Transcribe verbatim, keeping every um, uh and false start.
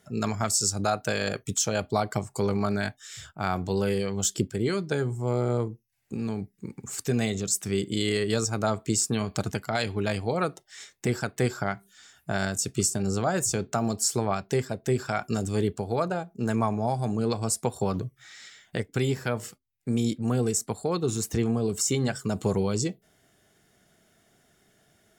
намагався згадати, під що я плакав, коли в мене а, були важкі періоди в, ну, в тинейджерстві. І я згадав пісню Тартака і «Гуляй город», «Тиха-тиха». Ця пісня називається. От там от слова «Тиха-тиха, на дворі погода, нема мого милого з походу». Як приїхав мій милий з походу, зустрів милу в сінях на порозі.